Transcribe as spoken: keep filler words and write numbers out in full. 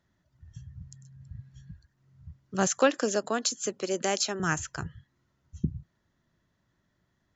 во сколько закончится передача маска